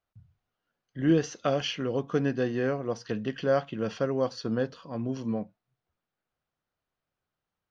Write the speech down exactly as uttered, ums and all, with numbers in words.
L'U S H le reconnaît d'ailleurs lorsqu'elle déclare qu'il va falloir se mettre en mouvement.